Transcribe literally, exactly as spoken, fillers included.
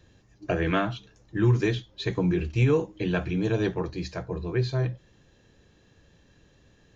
Además, Lourdes se convirtió en la primera deportista cordobesa